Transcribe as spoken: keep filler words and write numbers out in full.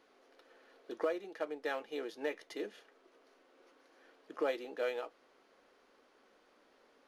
The gradient coming down here is negative. The gradient going up